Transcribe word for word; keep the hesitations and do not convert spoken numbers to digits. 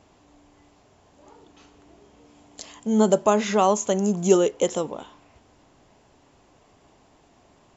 надо пожалуйста не делай этого